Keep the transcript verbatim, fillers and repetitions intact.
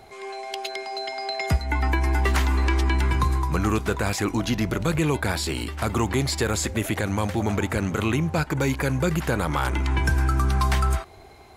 Menurut data hasil uji di berbagai lokasi, agrogen secara signifikan mampu memberikan berlimpah kebaikan bagi tanaman.